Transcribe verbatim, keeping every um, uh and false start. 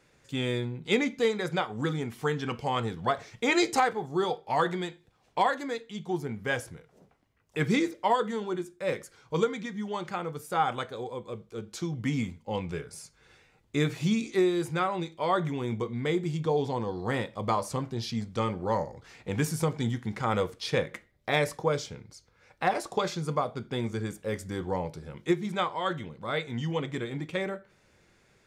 anything that's not really infringing upon his right, any type of real argument, argument equals investment. If he's arguing with his ex, or let me give you one kind of aside, like a, a, a two B on this. If he is not only arguing, but maybe he goes on a rant about something she's done wrong, and this is something you can kind of check, ask questions. Ask questions about the things that his ex did wrong to him. If he's not arguing, right? And you want to get an indicator,